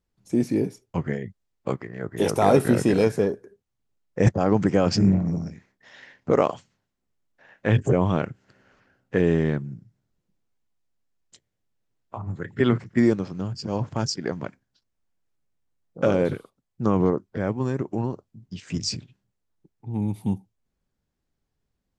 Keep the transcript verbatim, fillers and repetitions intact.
Sí, sí es. Ok, ok, ok, ok, Estaba ok, ok, difícil ok. ese. Estaba complicado, sí. Pero, este, vamos a ver. Eh, vamos a ver, que lo que estoy pidiendo son demasiado fáciles, man. A A ver. ver, no, pero te voy a poner uno difícil. Ujú.